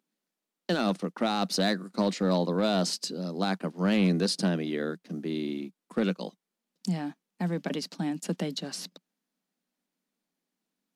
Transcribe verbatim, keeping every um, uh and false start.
you know, for crops, agriculture, all the rest, uh, lack of rain this time of year can be critical. Yeah, everybody's plants that they just